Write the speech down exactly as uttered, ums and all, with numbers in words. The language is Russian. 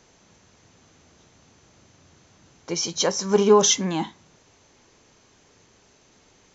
ты сейчас врешь мне